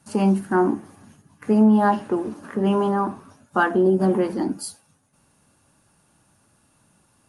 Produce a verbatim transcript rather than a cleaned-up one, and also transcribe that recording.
changed from Crimea to Crimea for legal reasons.